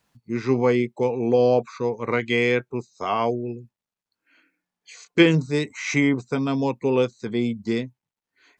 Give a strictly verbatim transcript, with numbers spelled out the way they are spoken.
Žvaiko lopšo ragėtų saulė, spindi šypsena motulas veide,